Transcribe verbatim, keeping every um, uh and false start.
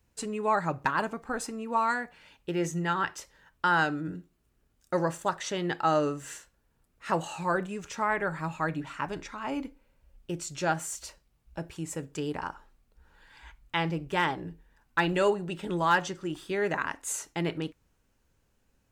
you are, how bad of a person you are. It is not um, a reflection of how hard you've tried or how hard you haven't tried. It's just a piece of data. And again, I know we can logically hear that and it makes